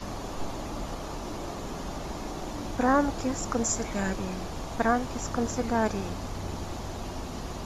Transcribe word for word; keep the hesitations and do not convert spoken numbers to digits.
пранки с канцелярией пранки с канцелярией